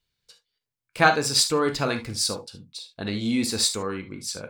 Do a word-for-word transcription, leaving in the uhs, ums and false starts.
Kat is a storytelling consultant and a user story researcher.